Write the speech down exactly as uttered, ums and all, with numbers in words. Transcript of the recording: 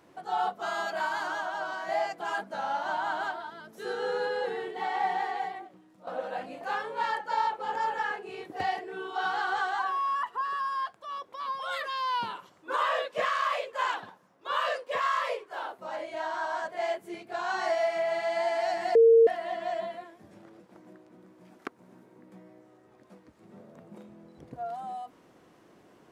바라의 가다 줄래 바라랑이 강가다 바라랑이 페누아 또빠라 말카이다 말카이다 파야 데지가에